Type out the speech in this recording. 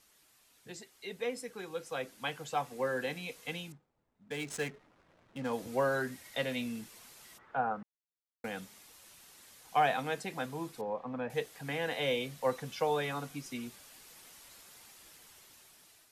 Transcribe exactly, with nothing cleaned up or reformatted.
This, it basically looks like Microsoft Word. Any any basic, you know, Word editing um, program. All right, I'm gonna take my move tool. I'm gonna hit Command A or Control A on a P C.